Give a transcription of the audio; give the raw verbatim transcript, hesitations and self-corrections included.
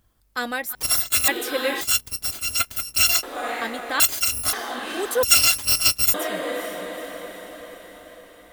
আমার ছেলের আমি তা উঁচু